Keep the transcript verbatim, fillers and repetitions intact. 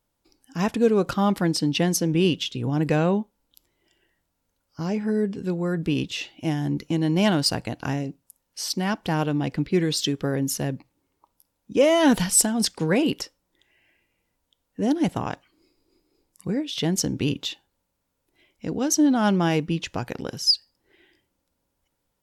I have to go to a conference in Jensen Beach. Do you want to go? I heard the word beach, and in a nanosecond, I snapped out of my computer stupor and said, yeah, that sounds great. Then I thought, where's Jensen Beach? It wasn't on my beach bucket list.